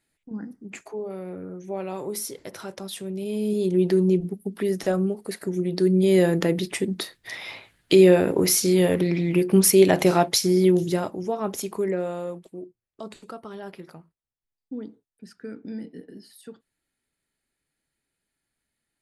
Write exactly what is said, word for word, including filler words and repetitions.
Ouais. Du coup, euh, voilà, aussi être attentionné et lui donner beaucoup plus d'amour que ce que vous lui donniez euh, d'habitude. Et euh, aussi euh, lui conseiller la thérapie ou bien voir un psychologue ou en tout cas parler à quelqu'un. Oui, parce que mais, heu, sur